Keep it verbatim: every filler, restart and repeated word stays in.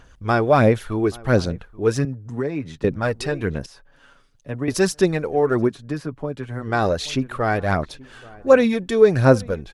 My wife, who was present, was enraged at my tenderness, and resisting an order which disappointed her malice, she cried out, "What are you doing, husband?